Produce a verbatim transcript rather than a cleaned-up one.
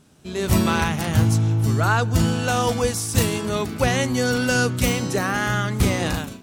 Lift my hands, for I will always sing of when your love came down, yeah.